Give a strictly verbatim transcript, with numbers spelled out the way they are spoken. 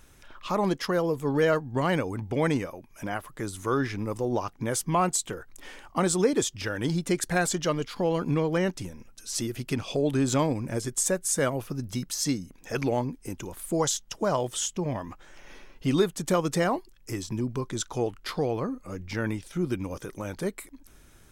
hot on the trail of a rare rhino in Borneo, and Africa's version of the Loch Ness Monster. On his latest journey, he takes passage on the trawler Norlantean to see if he can hold his own as it sets sail for the deep sea, headlong into a Force twelve storm. He lived to tell the tale. His new book is called Trawler, A Journey Through the North Atlantic.